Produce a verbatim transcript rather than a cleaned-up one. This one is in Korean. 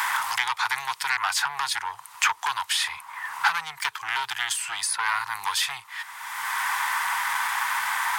우리가 받은 것들을 마찬가지로 조건 없이 하느님께 돌려드릴 수 있어야 하는 것이